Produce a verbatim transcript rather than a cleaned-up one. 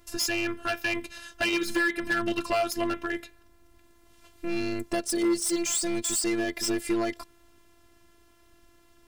the same, I think. Like, it was very comparable to Cloud's Limit Break. Mm, that's it's interesting that you say that, because I feel like